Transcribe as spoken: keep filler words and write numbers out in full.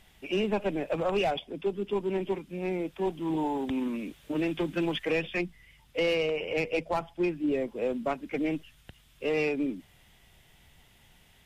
Exatamente. Aliás, todo, todo, o entorno, todo o entorno de Amores Crescem é, é, é quase poesia. Basicamente, é,